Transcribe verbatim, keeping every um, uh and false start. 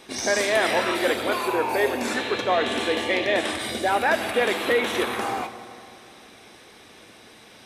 ten a m hoping to get a glimpse of their favorite superstars as they came in. Now that's dedication.